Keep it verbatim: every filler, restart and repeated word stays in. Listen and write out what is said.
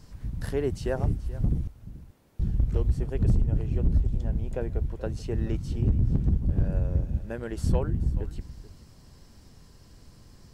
très laitière. Donc c'est vrai que c'est une région très dynamique avec un potentiel laitier, euh, même les sols, le type